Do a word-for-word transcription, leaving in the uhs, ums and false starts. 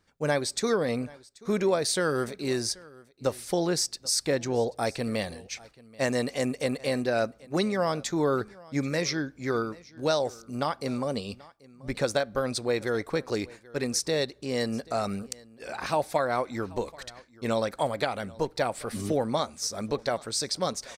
When I was touring, Who Do I Serve is the fullest schedule I can manage. And then, and and and uh, when you're on tour, you measure your wealth not in money, because that burns away very quickly, but instead in um, how far out you're booked. You know, like, oh my God, I'm booked out for four months. I'm booked out for six months.